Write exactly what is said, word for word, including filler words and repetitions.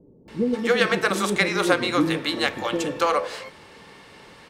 Y obviamente a nuestros queridos amigos de Viña Concha y Toro.